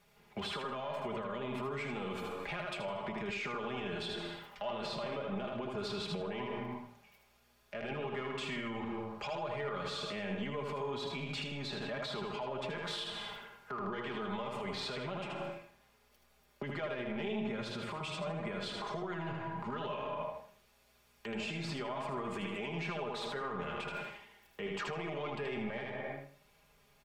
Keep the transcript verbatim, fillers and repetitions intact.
We'll start off with our own version of Pat Talk because Charlene is on assignment and not with us this morning. And then we'll go to Paula Harris and U F Os, E Ts, and Exopolitics, her regular monthly segment. We've got a main guest, a first-time guest, Corinne Grillo, and she's the author of The Angel Experiment, a twenty-one day man.